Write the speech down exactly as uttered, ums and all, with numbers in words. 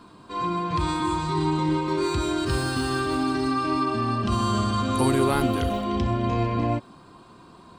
Odelander.